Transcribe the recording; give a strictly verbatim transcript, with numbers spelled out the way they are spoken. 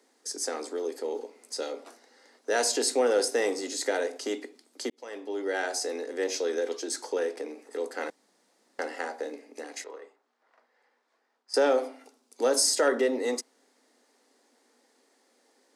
because it sounds really cool. So that's just one of those things. You just got to keep keep playing bluegrass, and eventually that'll just click, and it'll kind of kind of happen naturally. So let's start getting into